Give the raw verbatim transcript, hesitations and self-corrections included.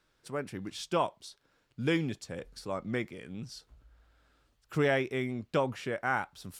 to entry, which stops lunatics like Miggins creating dog shit apps and